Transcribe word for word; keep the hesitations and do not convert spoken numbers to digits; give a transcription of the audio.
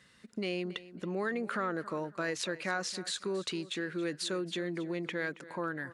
named The Morning Chronicle by a sarcastic schoolteacher who had sojourned a winter at the corner.